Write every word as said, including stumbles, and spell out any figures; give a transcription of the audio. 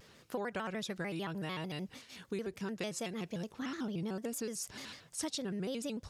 four daughters are very young then, and we would come visit, and I'd be like, wow, you know, this is such an amazing